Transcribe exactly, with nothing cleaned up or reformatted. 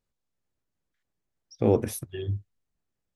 そうですね。